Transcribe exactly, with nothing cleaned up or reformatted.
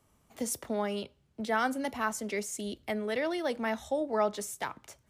At this point, John's in the passenger seat, and literally, like, my whole world just stopped.